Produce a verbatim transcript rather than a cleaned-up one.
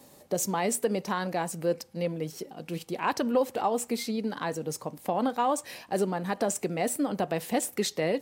Das meiste Methangas wird nämlich durch die Atemluft ausgeschieden, also das kommt vorne raus. Also man hat das gemessen und dabei festgestellt,